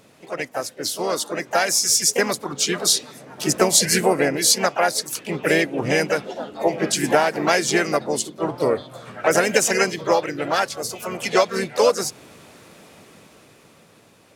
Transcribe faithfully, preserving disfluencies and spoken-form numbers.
Conectar as pessoas, conectar esses sistemas produtivos que estão se desenvolvendo. Isso na prática fica emprego, renda, competitividade, mais dinheiro na bolsa do produtor. Mas além dessa grande obra emblemática, nós estamos falando aqui de obras em todas as